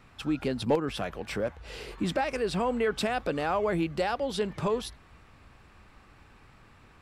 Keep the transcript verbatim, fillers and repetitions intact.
this weekend's motorcycle trip. He's back at his home near Tampa now, where he dabbles in post